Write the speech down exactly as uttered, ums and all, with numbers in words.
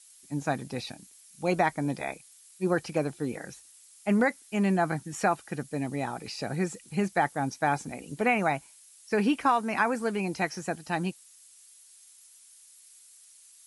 Inside Edition, way back in the day. We worked together for years. And Rick, in and of himself, could have been a reality show. His his background's fascinating. But anyway, so he called me. I was living in Texas at the time. He